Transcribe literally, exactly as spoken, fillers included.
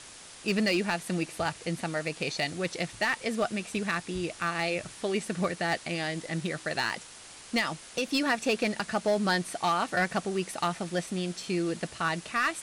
even though you have some weeks left in summer vacation, which if that is what makes you happy, I fully support that and am here for that. Now, if you have taken a couple months off or a couple weeks off of listening to the podcast,